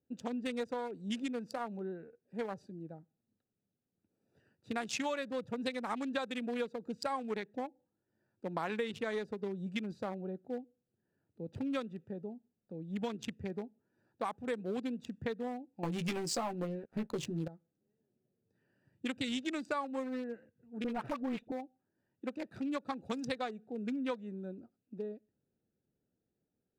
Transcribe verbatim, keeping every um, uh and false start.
전쟁에서 이기는 싸움을 해왔습니다. 지난 시월에도 전 세계 남은 자들이 모여서 그 싸움을 했고, 또 말레이시아에서도 이기는 싸움을 했고, 또 청년 집회도, 또 이번 집회도, 또 앞으로의 모든 집회도 이기는 싸움을 할 것입니다. 이렇게 이기는 싸움을 우리는 하고 있고, 이렇게 강력한 권세가 있고 능력이 있는데,